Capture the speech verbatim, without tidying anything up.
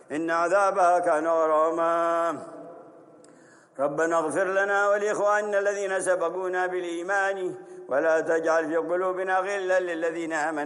إن عذابها كان غراما ربنا اغفر لنا ولإخواننا الذين سبقونا بالإيمان ولا تجعل في قلوبنا غلا للذين آمنوا